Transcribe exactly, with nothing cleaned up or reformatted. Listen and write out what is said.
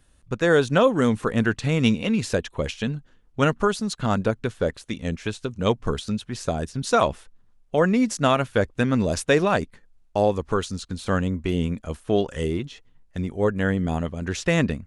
But there is no room for entertaining any such question when a person's conduct affects the interest of no persons besides himself, or needs not affect them unless they like, all the persons concerning being of full age and the ordinary amount of understanding.